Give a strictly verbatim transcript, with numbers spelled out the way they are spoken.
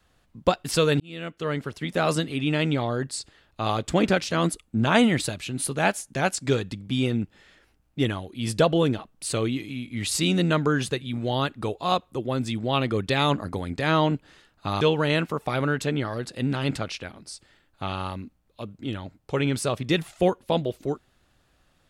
But so then he ended up throwing for three thousand eighty-nine yards, uh, twenty touchdowns, nine interceptions. So that's that's good to be in. You know, he's doubling up. So you, you're seeing the numbers that you want go up. The ones you want to go down are going down. Uh, still ran for five hundred ten yards and nine touchdowns. Um, uh, you know, putting himself, he did fort, fumble four.